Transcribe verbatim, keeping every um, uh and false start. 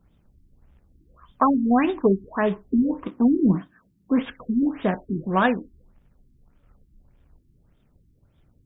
Our language has built in this concept of light.